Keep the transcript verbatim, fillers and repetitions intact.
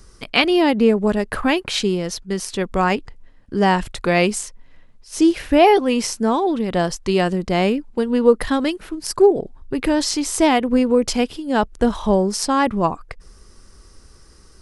"Any idea what a crank she is, Mister Bright?" laughed Grace. "She fairly snarled at us the other day when we were coming from school because she said we were taking up the whole sidewalk."